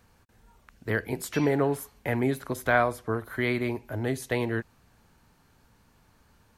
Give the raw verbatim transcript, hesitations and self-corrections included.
Their instrumentals and musical styles were creating a new standard.